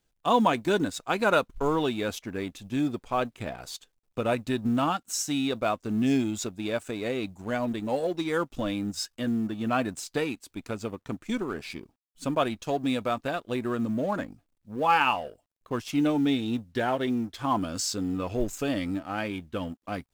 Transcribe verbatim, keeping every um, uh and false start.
Oh my goodness, I got up early yesterday to do the podcast, but I did not see about the news of the F A A grounding all the airplanes in the United States because of a computer issue. Somebody told me about that later in the morning. Wow. Of course, you know me, doubting Thomas and the whole thing. I don't, I